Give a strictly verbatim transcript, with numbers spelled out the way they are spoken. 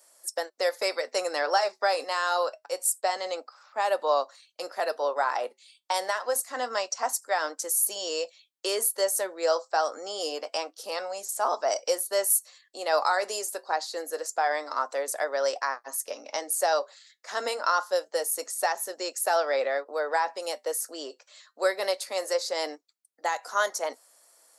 It's been their favorite thing in their life right now. It's been an incredible, incredible ride. And that was kind of my test ground to see, is this a real felt need and can we solve it? Is this, you know, are these the questions that aspiring authors are really asking? And so coming off of the success of the accelerator, we're wrapping it this week. We're going to transition that content